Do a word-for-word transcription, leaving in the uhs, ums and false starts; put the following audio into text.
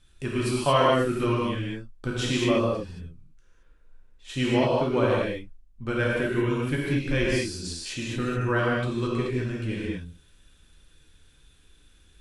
It was hard for Donia, but she loved him. She walked away, but after going fifty paces, she turned round to look at him again.